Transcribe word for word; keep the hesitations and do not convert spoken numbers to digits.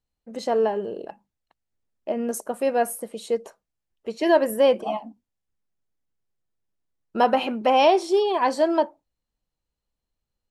مفيش الا ال- النسكافيه بس في الشتاء، في الشتاء بالذات يعني. ما بحبهاش عشان ما